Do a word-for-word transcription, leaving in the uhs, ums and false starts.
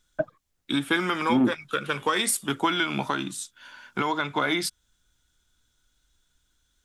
الفيلم من هو امم. كان كان كان كويس بكل المقاييس. اللي هو كان كويس